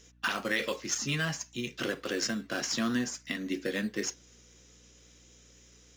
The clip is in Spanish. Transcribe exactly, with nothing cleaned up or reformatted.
Abre oficinas y representaciones en diferentes